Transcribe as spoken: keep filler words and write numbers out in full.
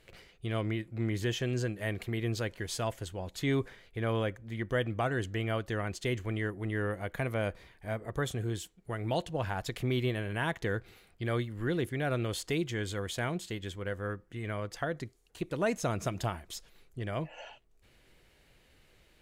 you know, mu- musicians and, and comedians like yourself as well too. You know, like your bread and butter is being out there on stage when you're when you're a, kind of a a person who's wearing multiple hats, a comedian and an actor. You know, you really, if you're not on those stages or sound stages, whatever, you know, it's hard to keep the lights on sometimes. You know.